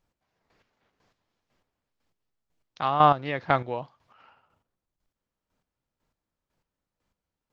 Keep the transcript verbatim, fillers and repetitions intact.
啊，你也看过